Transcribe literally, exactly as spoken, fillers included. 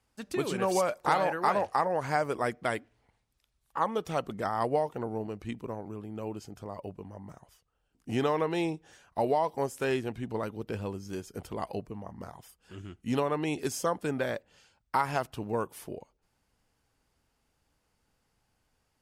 But you know what? I don't. I don't. I don't have it like like. I'm the type of guy. I walk in a room and people don't really notice until I open my mouth. You know what I mean? I walk on stage and people are like, "What the hell is this?" Until I open my mouth. Mm-hmm. You know what I mean? It's something that I have to work for.